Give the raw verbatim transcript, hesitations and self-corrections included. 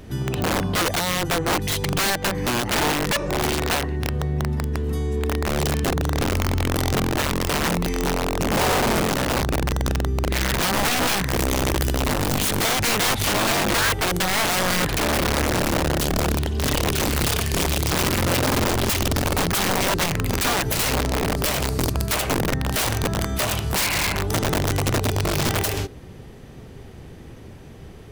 Do all the roots together.